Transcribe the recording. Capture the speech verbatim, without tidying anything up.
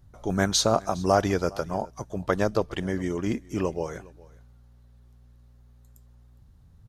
Comença amb l'ària de tenor acompanyat del primer violí i l'oboè.